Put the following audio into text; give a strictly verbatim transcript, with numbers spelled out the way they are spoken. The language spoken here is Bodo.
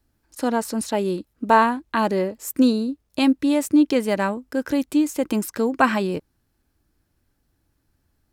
सरासनस्रायै बा आरो स्नि एमपिएचनि गेजेराव गोख्रैथि सेटिंसखौ बाहायो।